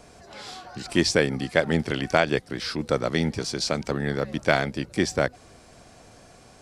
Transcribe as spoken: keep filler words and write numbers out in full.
il che sta indica, mentre l'Italia è cresciuta da venti a sessanta milioni di abitanti, il che sta